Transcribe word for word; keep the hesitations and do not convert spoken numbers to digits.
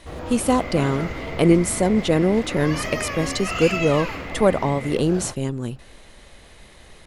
He sat down and in some general terms expressed his goodwill toward all the Ames family.